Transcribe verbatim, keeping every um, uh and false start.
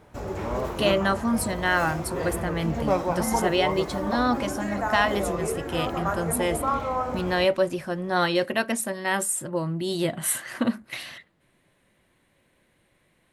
que no funcionaban supuestamente. Entonces habían dicho, no, que son los cables y no sé qué. Entonces mi novia pues dijo, no, yo creo que son las bombillas.